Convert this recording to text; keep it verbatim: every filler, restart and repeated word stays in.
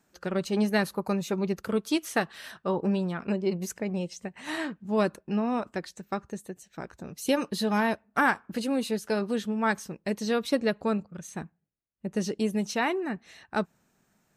Короче, я не знаю, сколько он еще будет крутиться э, у меня, надеюсь, бесконечно. Вот, но так что факт остается фактом. Всем желаю... А, почему еще я сказала, выжму максимум? Это же вообще для конкурса. Это же изначально...